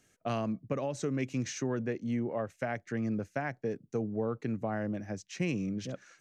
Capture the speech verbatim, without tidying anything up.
Um, but also making sure that you are factoring in the fact that the work environment has changed. Yep.